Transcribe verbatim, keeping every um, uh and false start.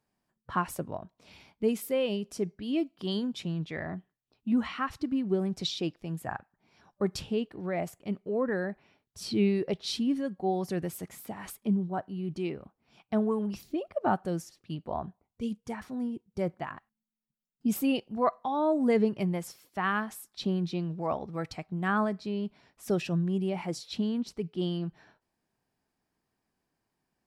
possible. They say to be a game changer, you have to be willing to shake things up or take risk in order to achieve the goals or the success in what you do. And when we think about those people, they definitely did that. You see, we're all living in this fast-changing world where technology, social media has changed the game